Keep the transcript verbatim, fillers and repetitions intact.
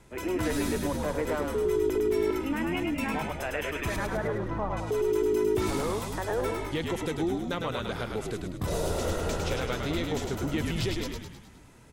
ایزه به مطابقم ما مطلع شدیم نظر اونها. یک گفتگو نماننده هر گفتگو، شنونده یک گفتگوی ویژه